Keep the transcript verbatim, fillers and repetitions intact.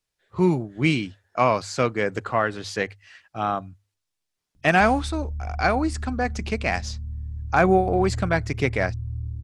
Who we? Oh, so good. The cars are sick. Um, and I also I always come back to Kick-Ass. I will always come back to Kick-Ass.